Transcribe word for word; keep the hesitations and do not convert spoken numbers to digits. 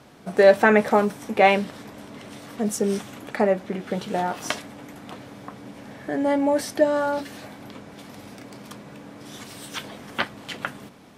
the Famicom game and some kind of blueprinty layouts. And then more stuff.